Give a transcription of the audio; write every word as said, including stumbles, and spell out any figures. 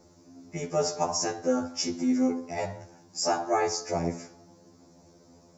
People's Park Centre, Chitty Road and Sunrise Drive.